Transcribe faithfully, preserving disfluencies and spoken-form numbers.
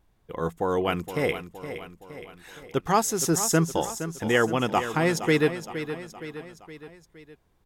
or four oh one k. The process is simple, and they are one of the highest rated